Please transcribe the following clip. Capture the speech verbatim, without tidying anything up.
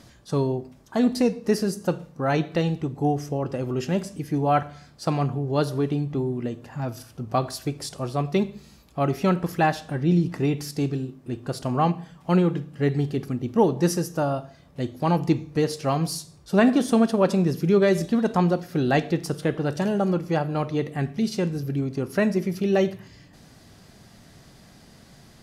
So I would say this is the right time to go for the Evolution X if you are someone who was waiting to like have the bugs fixed or something, or if you want to flash a really great stable like custom ROM on your Redmi K twenty Pro. This is the like one of the best ROMs. So thank you so much for watching this video, guys. Give it a thumbs up if you liked it, subscribe to the channel down there if you have not yet, and please share this video with your friends if you feel like.